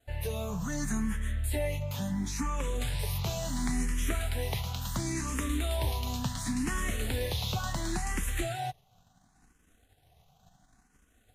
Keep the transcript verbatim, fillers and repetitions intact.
The rhythm, take control. Only drop it, feel the mold. Tonight we're shining, let's go.